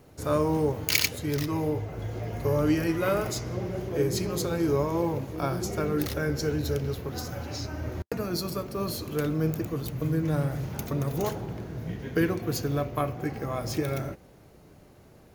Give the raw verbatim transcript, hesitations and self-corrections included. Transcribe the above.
Estado siendo todavía aisladas, eh, sí nos han ayudado a estar ahorita en cero incendios forestales. Bueno, esos datos realmente corresponden a CONAFOR, pero pues es la parte que va hacia